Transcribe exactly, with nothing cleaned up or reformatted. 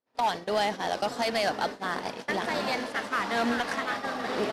ก่อนด้วยค่ะแล้วก็ค่อยไปแบบอัพพลายตั้งใจเรียนสาขาเดิมคณะเดิม